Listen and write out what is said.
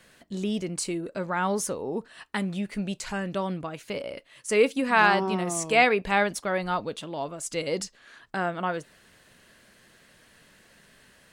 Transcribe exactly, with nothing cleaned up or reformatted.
lead into arousal, and you can be turned on by fear. So if you had, oh. you know, scary parents growing up, which a lot of us did, um, and I was